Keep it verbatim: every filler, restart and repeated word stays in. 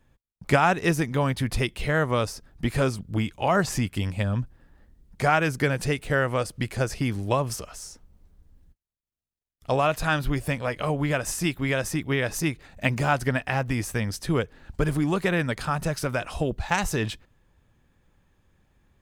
God isn't going to take care of us because we are seeking him. God is going to take care of us because he loves us. A lot of times we think like, oh, we got to seek, we got to seek, we got to seek, and God's going to add these things to it. But if we look at it in the context of that whole passage,